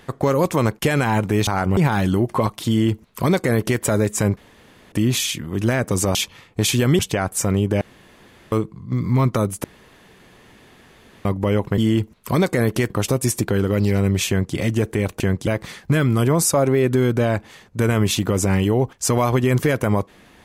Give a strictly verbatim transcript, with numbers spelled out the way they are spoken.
Akkor ott van a Kenard és hármas Mihályluk, aki annak ellenére kétszázegy cent is, hogy lehet az as, és ugye most játszani, de mondtad bajok, meg annak ellenére két a statisztikailag annyira nem is jön ki, egyetért jön ki, nem nagyon szarvédő, de, de nem is igazán jó, szóval, hogy én féltem a